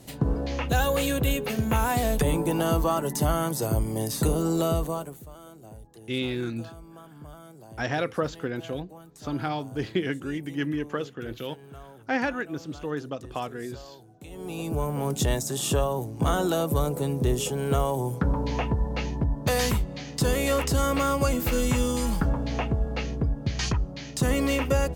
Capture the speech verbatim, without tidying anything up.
Love when you deep in my head. Thinking of all the times I miss. Good love, all the fun like this. And I had a press credential. Somehow they agreed to give me a press credential. I had written some stories about the Padres. Give me one more chance to show my love unconditional. Hey, take your time, I wait for you. Take me back.